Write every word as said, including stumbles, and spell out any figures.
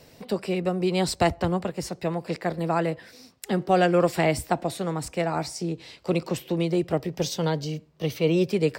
che i bambini aspettano, perché sappiamo che il carnevale è un po' la loro festa, possono mascherarsi con i costumi dei propri personaggi preferiti, dei